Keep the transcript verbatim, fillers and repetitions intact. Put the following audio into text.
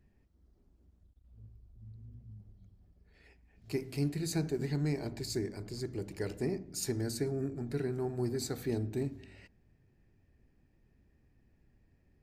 Qué, qué interesante, déjame, antes de, antes de platicarte, se me hace un, un terreno muy desafiante